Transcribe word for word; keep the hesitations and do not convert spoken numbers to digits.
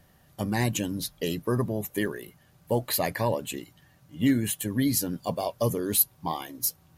imagines a veritable theory, folk psychology, used to reason about others' minds.